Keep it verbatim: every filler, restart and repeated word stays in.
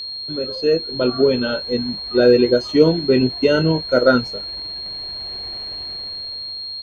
Merced Balbuena en la Delegación Venustiano Carranza.